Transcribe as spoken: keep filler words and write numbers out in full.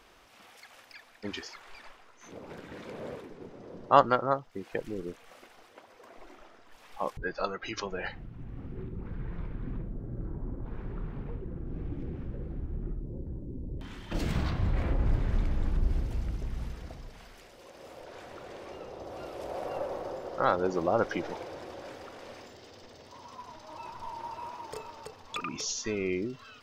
And just... Oh, no, no, he kept moving. Oh, there's other people there. Ah, there's a lot of people. Let me save.